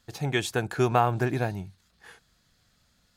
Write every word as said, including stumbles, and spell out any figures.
챙겨주던 그 마음들이라니.